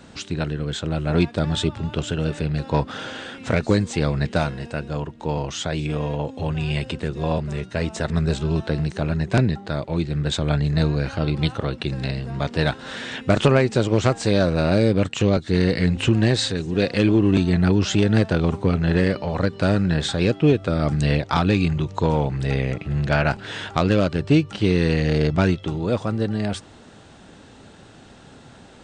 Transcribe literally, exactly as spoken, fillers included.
Ostiralero bezala laroita hamasei puntu zero F M-ko frekuentzia honetan, eta gaurko saio honi ekiteko Ekaitz Hernandez dugu teknikalanetan, eta oiden bezala ni neu Javi mikroekin batera. Bertsolaritzaz gozatzea da, eh? Bertsoak entzunez, gure helbururik nagusiena, eta gaurkoan ere horretan saiatu eta aleginduko gara. Alde batetik, baditugu, eh? joan den